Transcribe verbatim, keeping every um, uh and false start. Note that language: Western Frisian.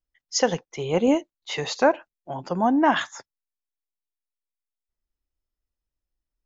Selektearje 'tsjuster' oant en mei 'nacht'.